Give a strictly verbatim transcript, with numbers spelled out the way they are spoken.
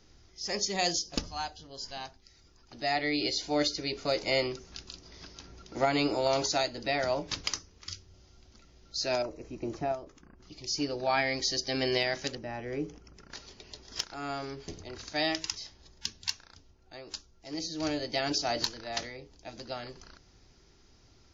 Since it has a collapsible stack, the battery is forced to be put in running alongside the barrel. So if you can tell, you can see the wiring system in there for the battery. Um, in fact, I'm, and this is one of the downsides of the battery, of the gun.